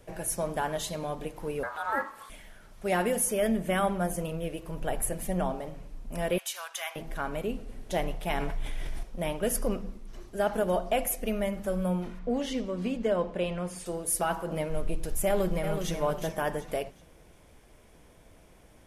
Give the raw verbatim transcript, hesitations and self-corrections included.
ka svom današnjem obliku i pojavio se jedan veoma zanimljiv i kompleksan fenomen. Reč je o Jenny kameri, Jenny cam na engleskom, zapravo eksperimentalnom uživo video prenosu svakodnevnog i to celodnevnog života tada tek